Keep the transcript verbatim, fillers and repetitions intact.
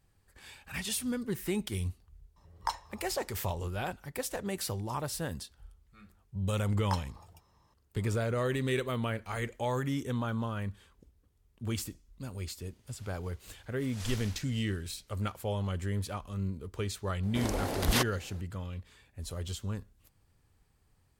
And I just remember thinking, I guess I could follow that. I guess that makes a lot of sense. Hmm. But I'm going. Because I had already made up my mind. I had already in my mind wasted, not wasted, that's a bad word. I'd already given two years of not following my dreams out on a place where I knew after a year I should be going. And so I just went.